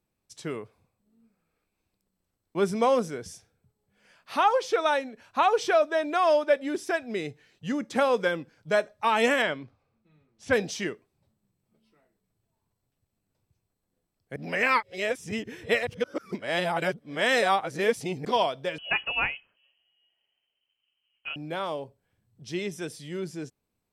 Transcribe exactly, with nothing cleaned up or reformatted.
to was Moses. How shall I, how shall they know that you sent me? You tell them that I am sent you. God, that's now Jesus uses